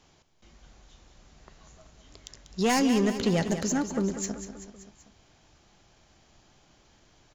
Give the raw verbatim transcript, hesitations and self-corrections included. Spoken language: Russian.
Я Алина, приятно познакомиться.